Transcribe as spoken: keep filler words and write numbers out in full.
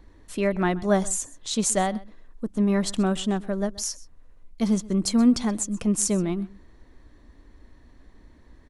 "Feared my bliss," she said, with the merest motion of her lips. "It has been too intense and consuming."